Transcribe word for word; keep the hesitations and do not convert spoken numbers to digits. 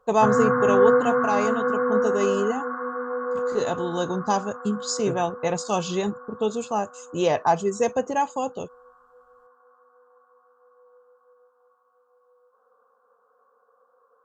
acabámos a ir para outra praia, noutra ponta da ilha, porque a Blue Lagoon estava impossível, era só gente por todos os lados, e é, às vezes é para tirar fotos.